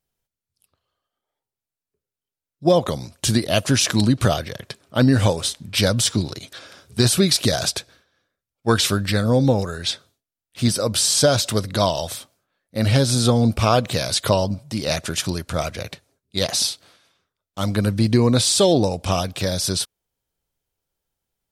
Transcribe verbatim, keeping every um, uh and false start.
Welcome to the After Schoolie Project. I'm your host, Jeb Schoolie. This week's guest works for General Motors. He's obsessed with golf and has his own podcast called the After Schoolie Project. Yes, I'm going to be doing a solo podcast this